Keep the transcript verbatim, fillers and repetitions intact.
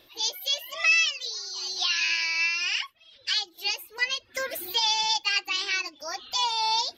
This is Malia. I just wanted to say that I had a good day